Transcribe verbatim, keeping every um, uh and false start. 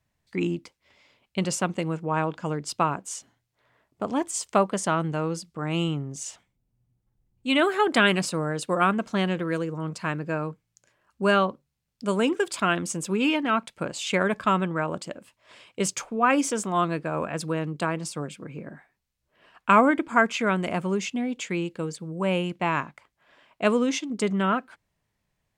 excrete into something with wild-colored spots. But let's focus on those brains. You know how dinosaurs were on the planet a really long time ago? Well, the length of time since we and octopus shared a common relative is twice as long ago as when dinosaurs were here. Our departure on the evolutionary tree goes way back. Evolution did not